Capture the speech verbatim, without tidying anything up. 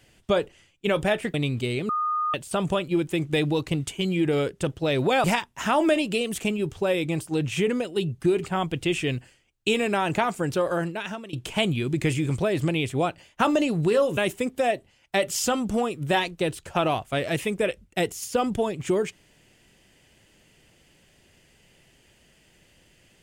But, you know, Patrick winning game, at some point you would think they will continue to, to play well. Yeah, how many games can you play against legitimately good competition in a non-conference? Or, or not how many can you, because you can play as many as you want. How many will? I think that at some point that gets cut off. I, I think that at some point, George...